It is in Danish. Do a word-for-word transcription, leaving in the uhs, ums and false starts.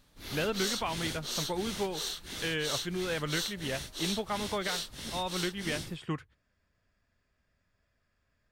lavet et lykkebarometer, som går ud på øh, at finde ud af, hvor lykkelige vi er, inden programmet går i gang, og hvor lykkelige vi er til slut.